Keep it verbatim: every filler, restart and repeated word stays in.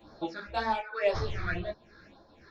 हो सकता है आपको ऐसे समझ में